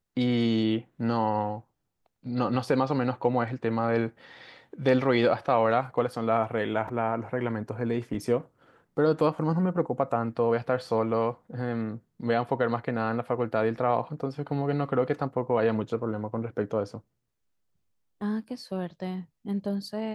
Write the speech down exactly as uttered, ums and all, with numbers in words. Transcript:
y no, no, no sé más o menos cómo es el tema del, del ruido hasta ahora, cuáles son las reglas, la- los reglamentos del edificio, pero de todas formas no me preocupa tanto, voy a estar solo, em, voy a enfocar más que nada en la facultad y el trabajo, entonces como que no creo que tampoco haya mucho problema con respecto a eso. Ah, qué suerte. Entonces,